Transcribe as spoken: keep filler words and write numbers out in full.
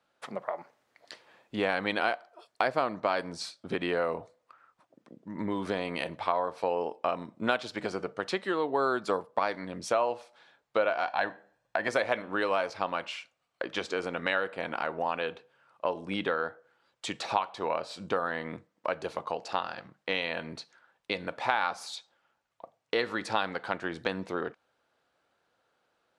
from the problem. Yeah, I mean, I I found Biden's video moving and powerful, um, not just because of the particular words or Biden himself, but I, I I guess I hadn't realized how much, just as an American, I wanted a leader to talk to us during a difficult time. And in the past, every time the country's been through